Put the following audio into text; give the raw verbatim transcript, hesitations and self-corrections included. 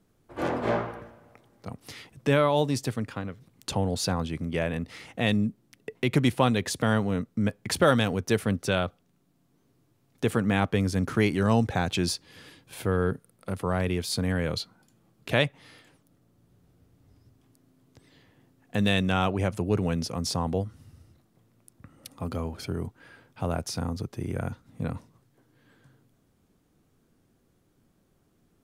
So there are all these different kind of tonal sounds you can get, and and it could be fun to experiment with, experiment with different uh, different mappings and create your own patches for a variety of scenarios. Okay. And then uh, we have the Woodwinds ensemble. I'll go through how that sounds with the, uh, you know.